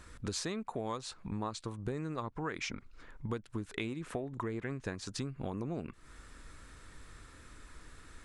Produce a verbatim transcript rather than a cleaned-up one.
The same cause must have been in operation, but with eighty-fold greater intensity on the Moon.